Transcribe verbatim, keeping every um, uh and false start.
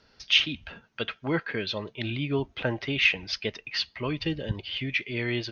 It's cheap, but workers on illegal plantations get exploited and huge areas